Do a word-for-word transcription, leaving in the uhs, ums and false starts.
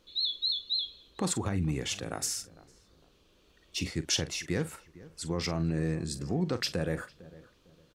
Posłuchajmy jeszcze raz. Cichy przedśpiew złożony z dwóch do czterech